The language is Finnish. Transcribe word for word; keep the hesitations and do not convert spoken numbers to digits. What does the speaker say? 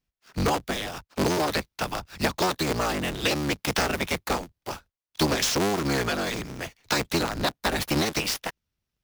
Nopea, luotettava ja kotimainen lemmikkitarvikekauppa. Tule suurmyymälöihimme tai tilaa näppärästi netistä.